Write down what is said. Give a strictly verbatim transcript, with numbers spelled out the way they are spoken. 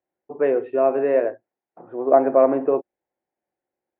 europeo, si va a vedere, anche il Parlamento